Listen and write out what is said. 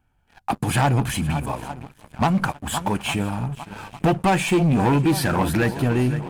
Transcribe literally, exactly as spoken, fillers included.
A pořád ho přibývalo. Mamka uskočila, poplašení holuby se rozletěly